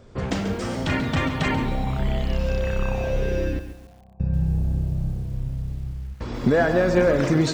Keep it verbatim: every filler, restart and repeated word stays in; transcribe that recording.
네, 안녕하세요. 엠티비